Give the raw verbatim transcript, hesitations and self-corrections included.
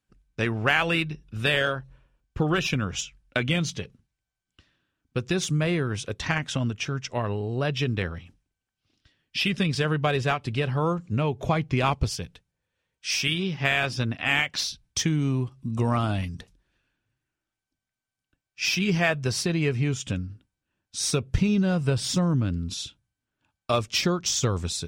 They rallied their parishioners against it. But this mayor's attacks on the church are legendary. She thinks everybody's out to get her. No, quite the opposite. She has an axe to grind. She had the city of Houston subpoena the sermons of church services